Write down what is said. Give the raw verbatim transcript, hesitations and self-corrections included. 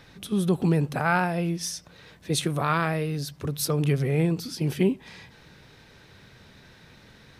Os documentais, festivais, produção de eventos, enfim.